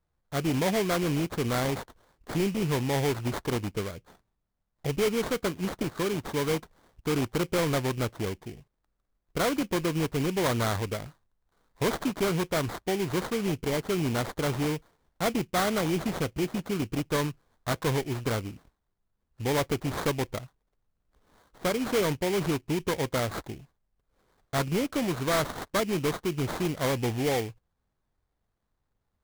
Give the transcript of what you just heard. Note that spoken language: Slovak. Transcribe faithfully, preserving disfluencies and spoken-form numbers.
Aby mohol na ňom niečo nájsť, čím by ho mohol zdiskreditovať. Objavil sa tam istý chorý človek, ktorý trpel na vodnatielku. Pravdepodobne to nebola náhoda. Hostiteľ ho tam spolu so svojimi priateľmi nastražil, aby pána Ježiša prichytili pri tom, ako ho uzdraví. Bola totiž sobota. Farizejom položil túto otázku. Ak niekomu z vás spadne do studne syn alebo vôl,